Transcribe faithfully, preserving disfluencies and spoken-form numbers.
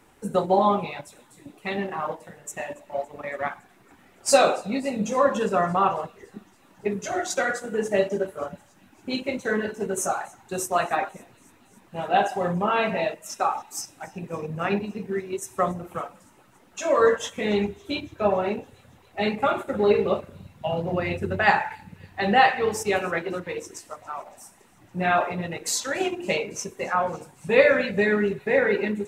is the long answer to can an owl turn its head all the way around? So, using George as our model here, if George starts with his head to the front, he can turn it to the side, just like I can. Now that's where my head stops. I can go ninety degrees from the front. George can keep going and comfortably look all the way to the back. And that you'll see on a regular basis from owls. Now, in an extreme case, if the owl is very, very, very interested